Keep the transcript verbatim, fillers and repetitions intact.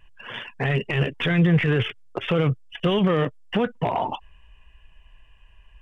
and, and it turned into this sort of silver football.